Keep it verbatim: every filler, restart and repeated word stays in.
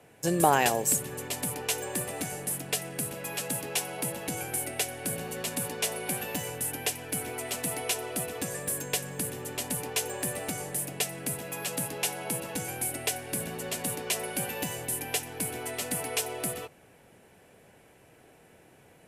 miles.